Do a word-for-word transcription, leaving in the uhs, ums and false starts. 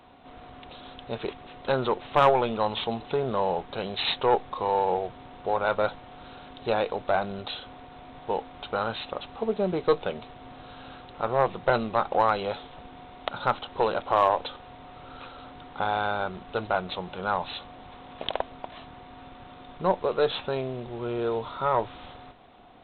If it ends up fouling on something or getting stuck or whatever, yeah, it'll bend. But to be honest, that's probably going to be a good thing. I'd rather bend that wire and have to pull it apart um, than bend something else. Not that this thing will have